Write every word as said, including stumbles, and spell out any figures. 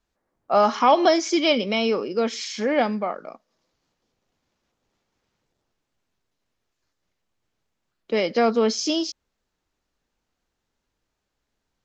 呃，豪门系列里面有一个十人本儿的，对，叫做新